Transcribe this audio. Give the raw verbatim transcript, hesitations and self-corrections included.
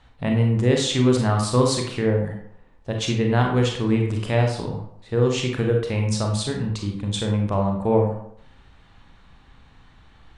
and in this she was now so secure that she did not wish to leave the castle till she could obtain some certainty concerning Valancourt.